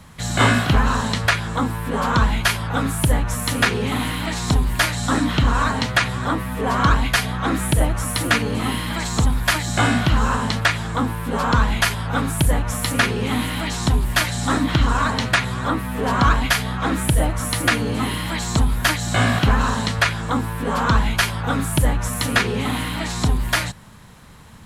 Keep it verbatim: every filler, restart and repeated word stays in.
I'm fly, I'm fly, I'm sexy. I'm high, I'm fly, I'm sexy. I'm high, I'm fly, I'm sexy. I'm high, I'm fly, I'm sexy. I'm high, I'm fly, I'm sexy.